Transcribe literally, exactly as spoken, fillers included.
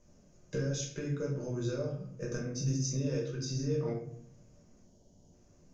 P H P Code Browser est un outil destiné à être utilisé en